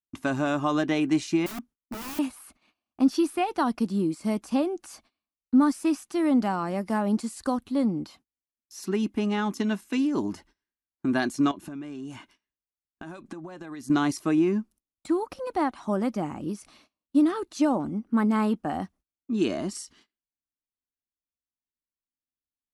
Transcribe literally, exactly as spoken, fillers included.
for her holiday this year? Yes, and she said I could use her tent. My sister and I are going to Scotland. Sleeping out in a field? That's not for me. I hope the weather is nice for you. Talking about holidays, you know John, my neighbour? Yes.